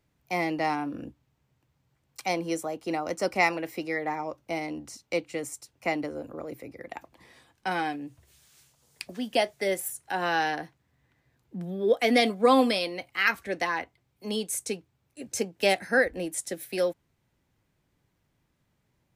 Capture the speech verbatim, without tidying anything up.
And, um, and he's like, you know, it's okay, I'm going to figure it out. And it just, Ken doesn't really figure it out. Um, we get this, uh, w- and then Roman, after that, needs to, to get hurt, needs to feel